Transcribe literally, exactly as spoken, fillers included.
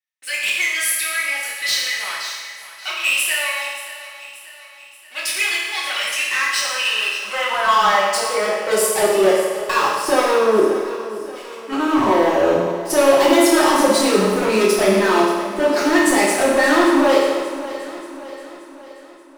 It's like in the story has officially launched. Okay, so what's really cool though is you actually then went on to figure this idea out. So, oh, so I guess we're also too, before you explain how, the context around what